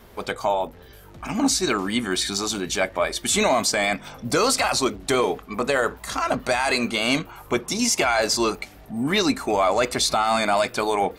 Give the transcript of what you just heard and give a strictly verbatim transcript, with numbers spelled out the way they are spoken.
what they're called. I don't want to say the Reavers because those are the Jet Bikes, but you know what I'm saying. Those guys look dope, but they're kind of bad in game. But these guys look really cool. I like their styling. I like their little